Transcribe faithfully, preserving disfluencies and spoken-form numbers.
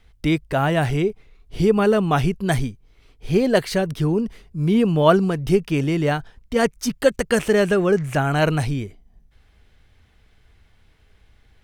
ते काय आहे हे मला माहीत नाही हे लक्षात घेऊन मी मॉलमध्ये केलेल्या त्या चिकट कचऱ्याजवळ जाणार नाहीये.